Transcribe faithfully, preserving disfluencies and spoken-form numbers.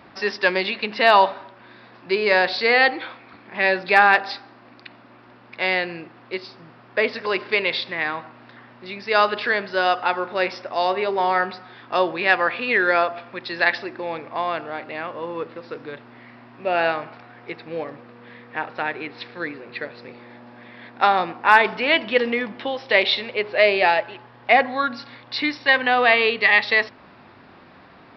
system. As you can tell, the uh, shed has got, and it's basically finished now. As you can see, all the trim's up. I've replaced all the alarms. Oh, we have our heater up, which is actually going on right now. Oh, it feels so good. But um, it's warm. Outside, it's freezing, trust me. Um, I did get a new pull station. It's a uh, Edwards two seventy A S